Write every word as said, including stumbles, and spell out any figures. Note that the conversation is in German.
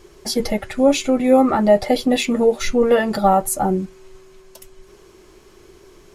Architekturstudium an der Technischen Hochschule in Graz an.